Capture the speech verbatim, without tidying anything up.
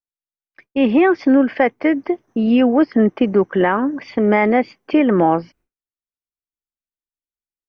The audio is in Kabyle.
Ihi snulfant-d yiwet n tiddukla semman-as Tilmuz.